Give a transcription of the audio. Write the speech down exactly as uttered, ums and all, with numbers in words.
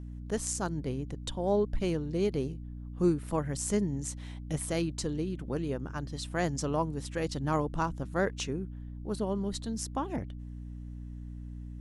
This Sunday, the tall, pale lady, who, for her sins, essayed to lead William and his friends along the straight and narrow path of virtue, was almost inspired.